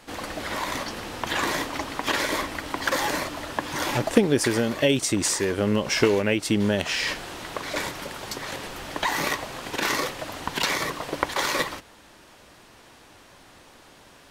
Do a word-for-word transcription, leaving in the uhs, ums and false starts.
I think this is an eighty sieve, I'm not sure, an eighty mesh.